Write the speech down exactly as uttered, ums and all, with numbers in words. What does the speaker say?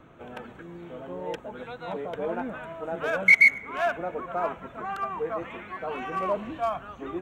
Una, una, una cortada, porque después de hecho está volviendo la